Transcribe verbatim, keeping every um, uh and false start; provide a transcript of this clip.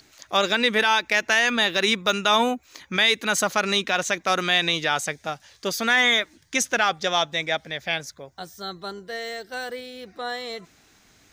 और गनी भिरा कहता है मैं गरीब बंदा हूँ, मैं इतना सफ़र नहीं कर सकता और मैं नहीं जा सकता। तो सुनाए किस तरह आप जवाब देंगे अपने फैंस को। असा बंदे गरीब